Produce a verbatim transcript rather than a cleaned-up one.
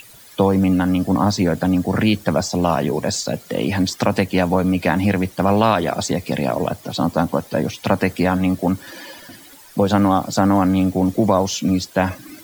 toiminnan niin kuin asioita niin kuin riittävässä laajuudessa, että eihän strategia voi mikään hirvittävän laaja asiakirja olla, että sanotaanko, että jos strategia on niin kuin, voi sanoa, sanoa niin kuin kuvaus niistä